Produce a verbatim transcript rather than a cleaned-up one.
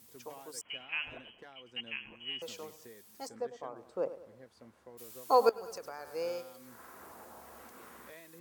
مثل پالتوه. او به متبرک